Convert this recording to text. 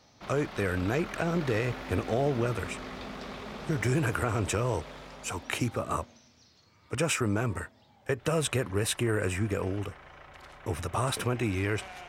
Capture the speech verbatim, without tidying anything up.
Out there night and day in all weathers. You're doing a grand job, so keep it up. But just remember, it does get riskier as you get older. Over the past twenty years,